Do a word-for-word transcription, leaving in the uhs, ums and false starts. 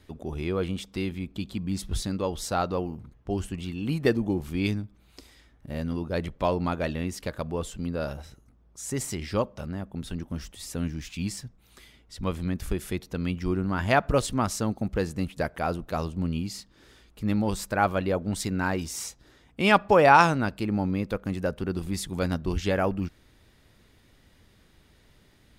ocorreu. A gente teve Kiki Bispo sendo alçado ao posto de líder do governo, é, no lugar de Paulo Magalhães, que acabou assumindo a C C J, né, a Comissão de Constituição e Justiça. Esse movimento foi feito também de olho numa reaproximação com o presidente da casa, o Carlos Muniz, que demonstrava ali alguns sinais em apoiar naquele momento a candidatura do vice-governador Geraldo